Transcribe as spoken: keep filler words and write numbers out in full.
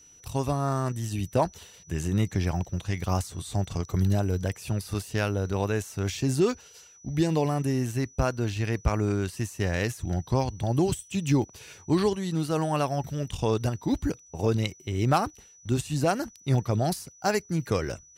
quatre-vingt-dix-huit ans, des aînés que j'ai rencontrés grâce au Centre communal d'action sociale de Rodez chez eux, ou bien dans l'un des EHPAD gérés par le C C A S, ou encore dans nos studios. Aujourd'hui, nous allons à la rencontre d'un couple, René et Emma, de Suzanne, et on commence avec Nicole.